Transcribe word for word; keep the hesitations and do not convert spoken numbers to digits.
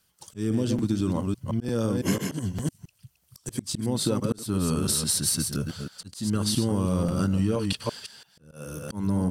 Et moi, j'ai écouté John Marlowe. Mais euh, effectivement, c'est après ce, c'est, c'est, cette, cette immersion euh, à New York euh, pendant